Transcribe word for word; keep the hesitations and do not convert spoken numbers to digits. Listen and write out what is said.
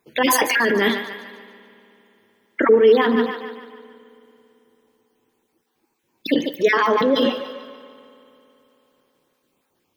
ใกล้เสร็จแล้วนะรู้หรือยังอีกยาวด้วย